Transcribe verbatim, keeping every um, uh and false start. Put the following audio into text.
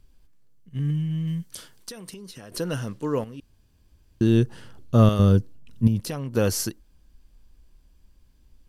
嗯，这样听起来真的很不容易。呃，你这样的是